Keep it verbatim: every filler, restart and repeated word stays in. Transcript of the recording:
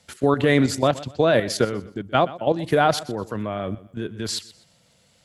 four games left to play. So about all you could ask for from uh, th- this